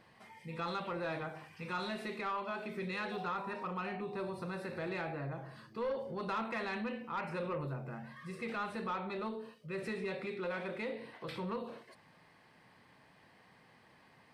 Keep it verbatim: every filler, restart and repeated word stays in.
निकालना पड़ जाएगा। निकालने से क्या होगा कि फिर नया जो दांत है, परमानेंट टूथ है, वो समय से पहले आ जाएगा, तो वो दांत का अलाइनमेंट आर्च गड़बड़ हो जाता है, जिसके कारण से बाद में लोग ब्रेसेस या क्लिप लगा करके उसको हम लोग